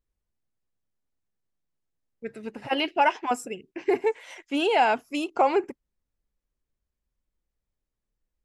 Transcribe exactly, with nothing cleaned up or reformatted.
بت- بتخلي الفرح مصري. في في كومنت